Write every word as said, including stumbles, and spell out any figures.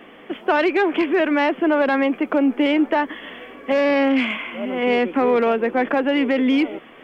Storico anche per me, sono veramente contenta, è, è favoloso, è qualcosa di bellissimo.